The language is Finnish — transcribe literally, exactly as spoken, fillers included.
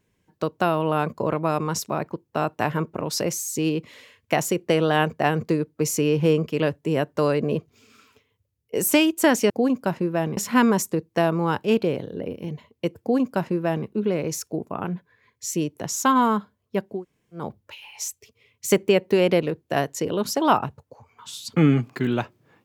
tota ollaan korvaamassa, vaikuttaa tähän prosessiin, käsitellään tämän tyyppisiä henkilötietoja, niin se itse asiassa kuinka hyvän, se hämmästyttää mua edelleen, että kuinka hyvän yleiskuvan siitä saa ja kuinka nopeasti. Se tietty edellyttää, että siellä on se laatu kunnossa. Mm, kyllä.